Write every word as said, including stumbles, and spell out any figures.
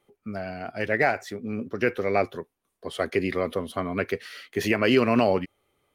uh, ai ragazzi, un progetto tra l'altro, posso anche dirlo, tanto non è che, che si chiama Io non odio,